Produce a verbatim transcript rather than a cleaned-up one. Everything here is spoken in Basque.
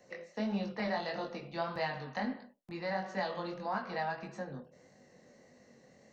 zein irteera lerrotik joan behar duten, bideratze algoritmoak erabakitzen du.